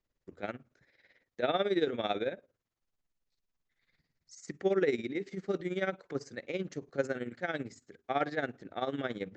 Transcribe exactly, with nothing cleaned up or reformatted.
Furkan. Devam ediyorum abi. Sporla ilgili FIFA Dünya Kupası'nı en çok kazanan ülke hangisidir? Arjantin, Almanya,